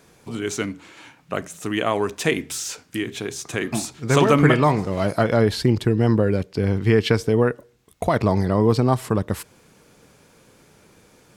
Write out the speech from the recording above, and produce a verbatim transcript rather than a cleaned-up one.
This in like three-hour tapes, V H S tapes. They so were the pretty ma- long, though. I, I I seem to remember that uh, V H S, they were quite long. You know, it was enough for like a. F-